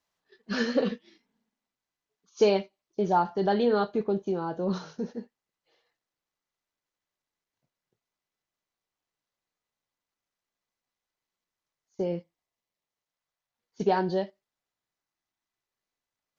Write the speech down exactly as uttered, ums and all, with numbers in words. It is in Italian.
Sì, esatto, e da lì non ho più continuato. Sì, si piange?